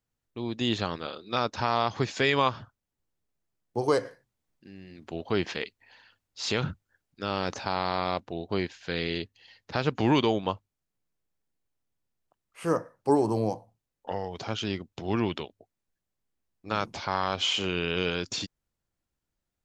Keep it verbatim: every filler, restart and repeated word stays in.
陆地上的，那它会飞吗？不会。嗯，不会飞。行，那它不会飞，它是哺乳动物吗？是哺乳动物。哦，它是一个哺乳动物。那嗯，它是体